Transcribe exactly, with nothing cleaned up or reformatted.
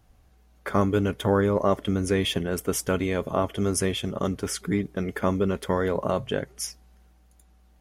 Combinatorial optimization is the study of optimization on discrete and combinatorial objects.